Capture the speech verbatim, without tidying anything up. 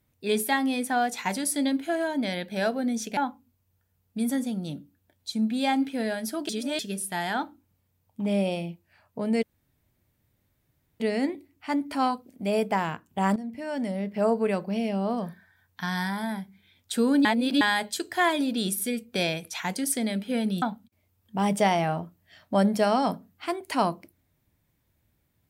일상에서 자주 쓰는 표현을 배워보는 시간. 민 선생님, 준비한 표현 소개해 주시겠어요? 네, 오늘은 한턱 내다 라는 표현을 배워보려고 해요. 아, 좋은 일이나 축하할 일이 있을 때 자주 쓰는 표현이죠? 맞아요. 먼저 한턱